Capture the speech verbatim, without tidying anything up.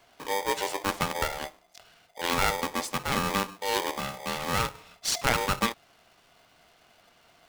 Spermati.